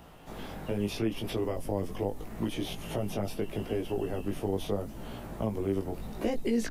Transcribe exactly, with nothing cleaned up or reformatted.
and he sleeps until about five o'clock, which is fantastic compared to what we had before, so unbelievable. That is